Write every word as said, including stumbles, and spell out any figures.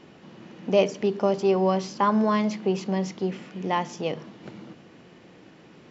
That's because it was someone's Christmas gift last year.